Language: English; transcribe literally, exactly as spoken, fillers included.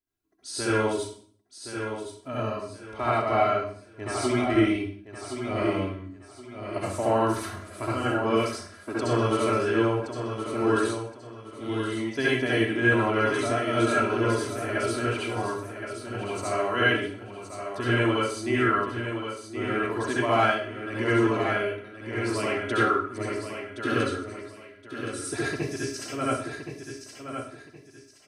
sells sells um, Popeye and Sweet Pea and Sweet um, Pea uh, a farm for five hundred bucks. It's on the other side of the hill. It's on the other side of the hill. Where you think they'd been on the other side of the hill since they got a special farm. And what's already. To me, what's near them. To me, what's near them. Of course, they buy it and they go look at it. And it's like dirt. It's like dirt. It's like dirt. It's kind of.